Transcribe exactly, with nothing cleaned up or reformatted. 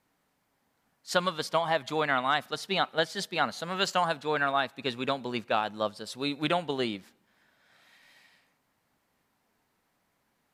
Some of us don't have joy in our life. Let's be on, let's just be honest. Some of us don't have joy in our life because we don't believe God loves us. We, we don't believe.